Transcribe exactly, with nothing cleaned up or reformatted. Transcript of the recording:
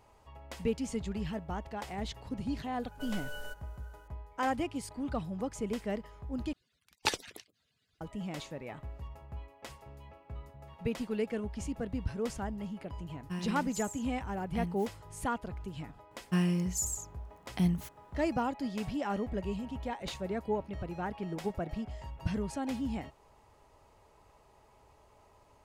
बेटी से जुड़ी हर बात का ऐश खुद ही ख्याल रखती हैं। आराध्या के स्कूल का होमवर्क से लेकर उनके डालती हैं ऐश्वर्या। बेटी को लेकर वो किसी पर भी भरोसा नहीं करती हैं। जहाँ भी जाती हैं आराध्या को साथ रखती हैं। कई बार तो ये भी आरोप लगे हैं कि क्या ऐश्वर्या को अपने परिवार के लोगों पर भी भरोसा नहीं है।